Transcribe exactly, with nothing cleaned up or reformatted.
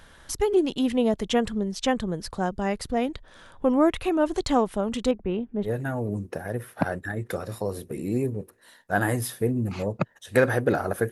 "Spending the evening at the Gentleman's Gentleman's Club," I explained. When word came over the telephone to Digby, Miss انا وانت عارف نهايته هتخلص بايه و... انا عايز فيلم اللي هو عشان كده بحب على فكره